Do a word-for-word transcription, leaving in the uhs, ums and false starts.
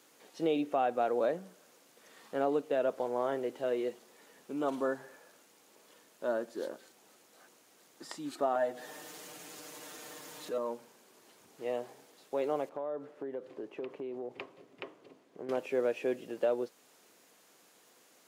It's an eighty-five, by the way. And I looked that up online. They tell you the number. Uh, it's a C five. So, yeah. Just waiting on a carb. Freed up the choke cable. I'm not sure if I showed you that that was